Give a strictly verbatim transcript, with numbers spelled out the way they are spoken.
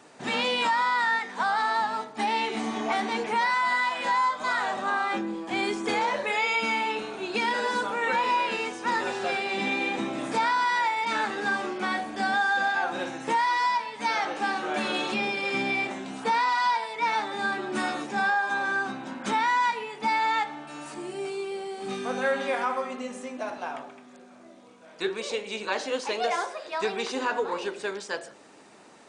Beyond all faith and the cry of my heart is to bring you praise from the inside. I love my soul cries out from the inside. I love my soul cries out to you. But earlier, how come you didn't sing that loud? Did we should you guys should have sang this? Did we should have a worship service that's